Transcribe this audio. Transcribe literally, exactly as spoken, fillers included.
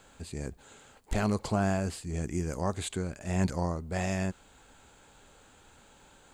You had piano class, you had either orchestra and or band.